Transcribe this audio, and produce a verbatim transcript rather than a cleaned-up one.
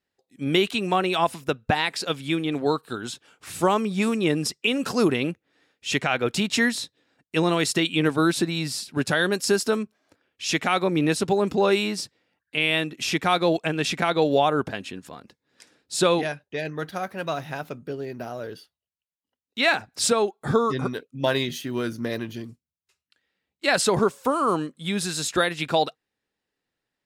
making money off of the backs of union workers from unions, including Chicago teachers, Illinois State University's retirement system, Chicago municipal employees, and Chicago and the Chicago Water Pension Fund. So yeah, Dan, we're talking about half a billion dollars. Yeah. So her, in her money she was managing. Yeah. So her firm uses a strategy called